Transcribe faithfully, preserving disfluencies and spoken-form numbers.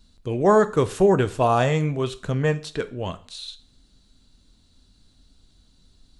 The work of fortifying was commenced at once.